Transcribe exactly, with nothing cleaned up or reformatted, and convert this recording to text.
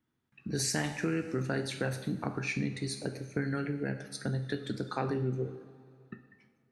The sanctuary provides rafting opportunities at the Fernley Rapids connected to the Kali River.